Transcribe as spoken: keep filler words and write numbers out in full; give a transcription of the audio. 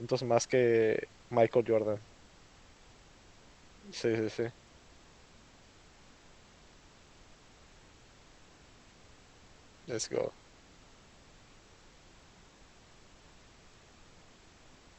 puntos más que Michael Jordan. Sí, sí, sí. Let's go.